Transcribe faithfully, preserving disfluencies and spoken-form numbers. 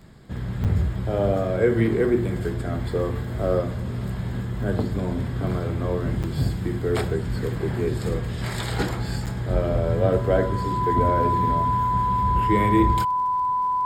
Uh, every everything took time, so uh, not just gonna come out of nowhere and just be perfect. So they did. So uh, a lot of practices with the guys, you know, Christianity.